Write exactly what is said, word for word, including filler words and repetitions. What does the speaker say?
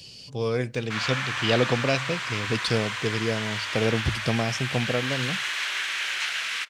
por el televisor, porque ya lo compraste, que de hecho deberíamos tardar un poquito más en comprarlo, ¿no?